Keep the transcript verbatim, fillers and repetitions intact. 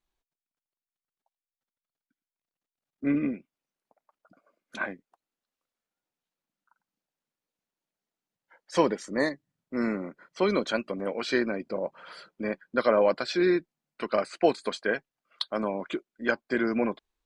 うん。はい。そうですね。うん。そういうのをちゃんとね、教えないと、ね。だから私とかスポーツとして、あの、きゅやってるもの